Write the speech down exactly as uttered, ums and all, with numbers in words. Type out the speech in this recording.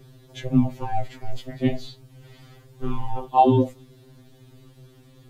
Channel five transfer case. Uh, all of